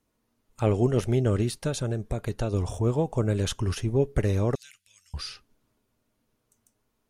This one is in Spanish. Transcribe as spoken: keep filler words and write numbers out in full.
Algunos minoristas han empaquetado el juego con el exclusivo Pre-Order Bonus.